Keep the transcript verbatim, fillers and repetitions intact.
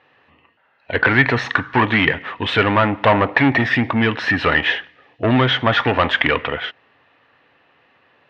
Acredita-se que, por dia, o ser humano toma trinta e cinco mil decisões, umas mais relevantes que outras.